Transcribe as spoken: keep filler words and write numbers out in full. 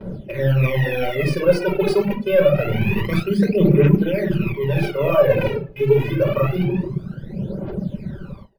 É, esse lance da porção pequena, cara. Porque se você tem um emprego grande, tem uma história, tem vida própria.